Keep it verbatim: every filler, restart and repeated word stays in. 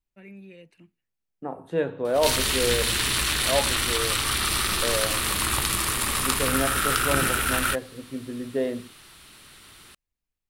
fare indietro. No, certo, è ovvio che, è ovvio che ehm, determinate persone possono anche essere più intelligenti.